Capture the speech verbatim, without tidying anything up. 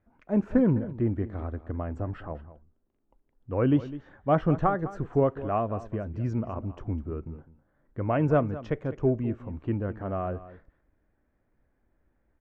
Ein Film, den wir gerade gemeinsam schauen. Neulich war schon Tage zuvor klar, was wir an diesem Abend tun würden. Gemeinsam mit Checker Tobi vom Kinderkanal